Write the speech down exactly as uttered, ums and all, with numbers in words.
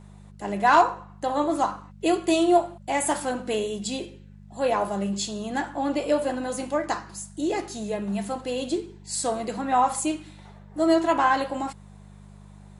Tá legal? Então vamos lá. Eu tenho essa fanpage Royal Valentina, onde eu vendo meus importados. E aqui a minha fanpage Sonho de Home Office, do meu trabalho como